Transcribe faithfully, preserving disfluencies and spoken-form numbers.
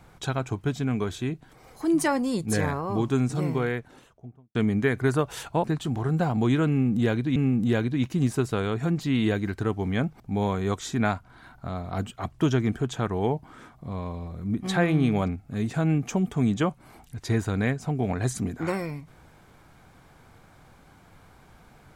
차가 좁혀지는 것이 혼전이 있죠. 네, 모든 선거의 네. 공통점인데 그래서 어, 될 줄 모른다. 뭐 이런 이야기도 인, 이야기도 있긴 있었어요. 현지 이야기를 들어보면 뭐 역시나 어, 아주 압도적인 표차로 어, 차잉잉원 음. 현 총통이죠. 재선에 성공을 했습니다. 네.